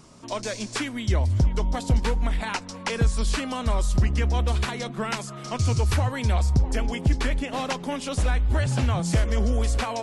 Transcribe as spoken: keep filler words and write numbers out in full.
Or the interior, the question broke my heart. It is a shame on us. We give all the higher grounds unto the foreigners. Then we keep taking other countries like prisoners. Tell me who is power.